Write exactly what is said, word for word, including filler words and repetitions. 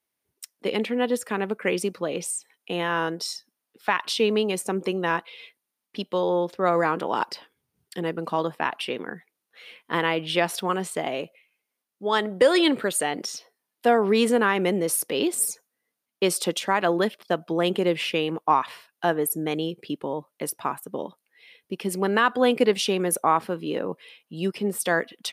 the internet is kind of a crazy place, and fat shaming is something that people throw around a lot. And I've been called a fat shamer. And I just want to say one billion percent the reason I'm in this space is to try to lift the blanket of shame off of as many people as possible. Because when that blanket of shame is off of you, you can start to